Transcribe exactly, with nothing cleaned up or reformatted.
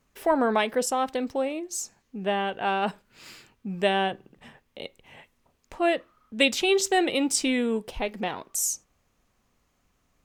former Microsoft employees that uh, that put, they changed them into keg mounts.